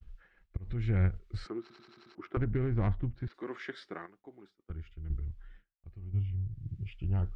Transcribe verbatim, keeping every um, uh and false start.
Protože jsem, už tady byli zástupci skoro všech stran, komunista tady ještě nebyl. A to vydržím ještě nějak